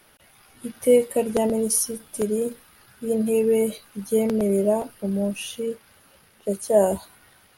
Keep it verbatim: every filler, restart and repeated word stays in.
Iteka rya Minisitiri w Intebe ryemerera Umushinjacyaha